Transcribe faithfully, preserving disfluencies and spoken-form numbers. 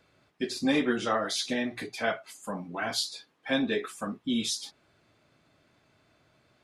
Its neighbors are Sancaktepe from west, Pendik from east.